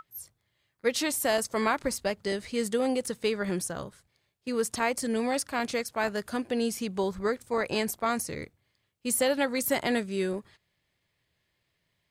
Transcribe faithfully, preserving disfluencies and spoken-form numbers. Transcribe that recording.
Richards says, from my perspective, he is doing it to favor himself. He was tied to numerous contracts by the companies he both worked for and sponsored. He said in a recent interview,